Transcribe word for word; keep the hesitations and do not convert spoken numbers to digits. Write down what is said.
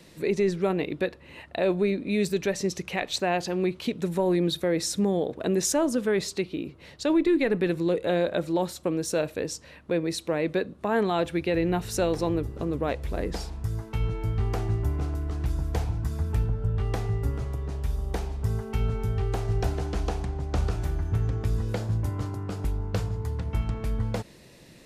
It is runny, but uh, we use the dressings to catch that, and we keep the volumes very small. And the cells are very sticky, so we do get a bit of, lo uh, of loss from the surface when we spray, but by and large we get enough cells on the, on the right place.